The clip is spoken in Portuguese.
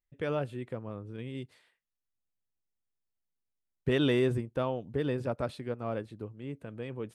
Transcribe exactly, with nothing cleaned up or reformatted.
Pela dica, mano. E beleza, então, beleza, já tá chegando a hora de dormir também. Vou